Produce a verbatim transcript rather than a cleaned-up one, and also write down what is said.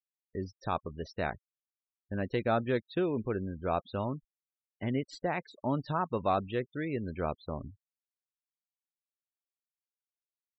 is top of the stack. Then I take object two and put it in the drop zone, and it stacks on top of object three in the drop zone.